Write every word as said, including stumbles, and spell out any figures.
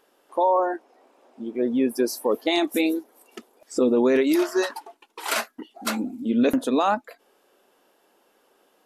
car. You can use this for camping. So the way to use it, you lift your lock.